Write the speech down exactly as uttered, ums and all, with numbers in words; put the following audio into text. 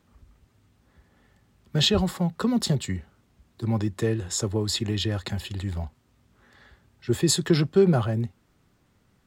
« Ma chère enfant, comment tiens-tu » demandait-elle, sa voix aussi légère qu'un fil du vent. « Je fais ce que je peux, ma reine. »